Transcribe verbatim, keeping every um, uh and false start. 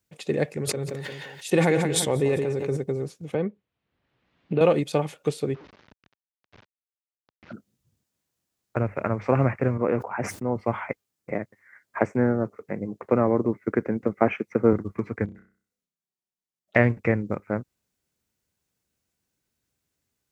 تشتري أكل مثلًا، تشتري حاجات من السعودية كذا، كذا، كذا، فاهم؟ ده رأيي بصراحة في القصة دي. أنا ف أنا بصراحة محترم رأيك وحاسس إن هو صح يعني، حاسس إن أنا يعني مقتنع برضه بفكرة إن أنت ما ينفعش تسافر غير بفلوسك أنت. أيًا كان بقى، فاهم؟